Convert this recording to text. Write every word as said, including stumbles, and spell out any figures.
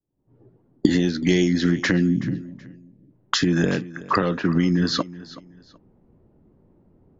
His gaze returned to that crowd to Venus.